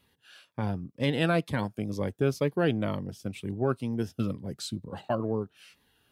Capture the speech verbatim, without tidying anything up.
Um, and, and I count things like this. Like right now, I'm essentially working. This isn't like super hard work.